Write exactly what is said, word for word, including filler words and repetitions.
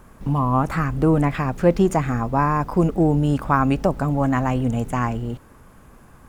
หมอถามดูนะคะเพื่อที่จะหาว่าคุณอูมีความวิตกกังวลอะไรอยู่ในใจ